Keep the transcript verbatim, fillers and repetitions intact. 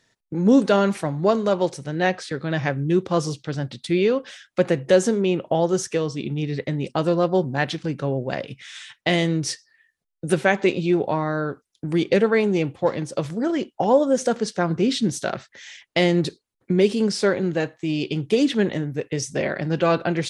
moved on from one level to the next. You're going to have new puzzles presented to you, but that doesn't mean all the skills that you needed in the other level magically go away. And the fact that you are reiterating the importance of really all of this stuff is foundation stuff, and making certain that the engagement in the, is there and the dog understands